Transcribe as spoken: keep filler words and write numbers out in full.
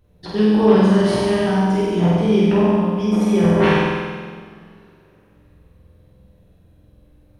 Biteganyijwe ko bazashyira hanze iyo ndirimbo mu minsi ya vuba